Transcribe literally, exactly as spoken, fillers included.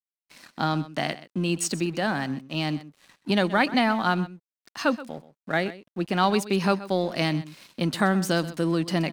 um, that needs to be done. And, you know, right now I'm hopeful, right? We can always be hopeful. And in terms of the Lieutenant